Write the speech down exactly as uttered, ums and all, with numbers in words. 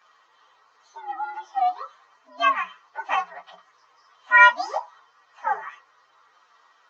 Şimdi bunu şöyle yana bu tarafa bakın. Sağ değil, sol var.